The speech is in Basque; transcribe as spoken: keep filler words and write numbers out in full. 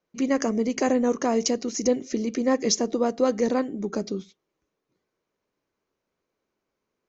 Filipinak amerikarren aurka altxatu ziren Filipinak Estatu Batuak gerran bukatuz.